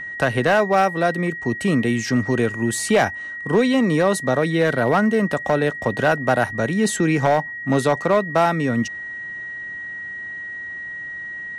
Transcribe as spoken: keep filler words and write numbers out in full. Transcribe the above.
متحده و ولادیمیر پوتین رئیس جمهور روسیه روی نیاز برای روند انتقال قدرت به رهبری سوری ها مذاکرات به میانجی